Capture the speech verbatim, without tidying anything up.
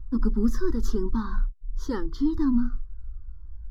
有个不错的情报，想知道吗？